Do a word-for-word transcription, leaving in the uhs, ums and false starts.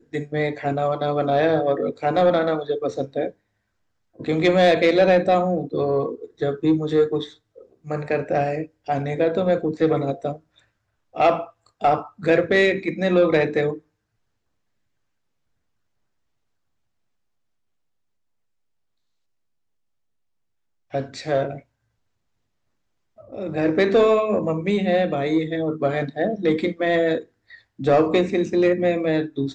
दिन में खाना वाना बनाया, और खाना बनाना मुझे पसंद है क्योंकि मैं अकेला रहता हूँ। तो जब भी मुझे कुछ मन करता है खाने का तो मैं खुद से बनाता हूँ। आप आप घर पे कितने लोग रहते हो? अच्छा। घर पे तो मम्मी है, भाई है और बहन है, लेकिन मैं जॉब के सिलसिले में मैं दूसरे